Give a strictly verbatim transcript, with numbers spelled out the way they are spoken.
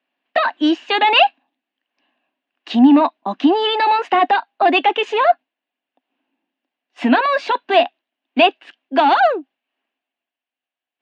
と一緒だね。君もお気に入りのモンスターとお出かけしよう。スマモンショップへレッツゴー。